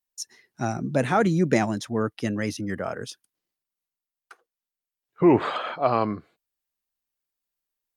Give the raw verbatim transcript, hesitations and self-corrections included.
Um, but how do you balance work and raising your daughters? Whew, um,